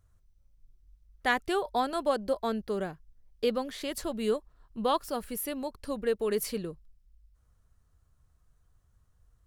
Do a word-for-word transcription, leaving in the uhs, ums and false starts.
তাতেও অনবদ্য অন্তরা, এবং সে ছবিও বক্স অফিসে মুখ থুবড়ে পড়েছিল।